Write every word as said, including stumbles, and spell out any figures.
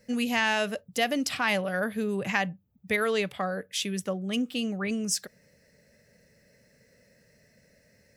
We have Devin Tyler, who had barely a part. She was the linking rings.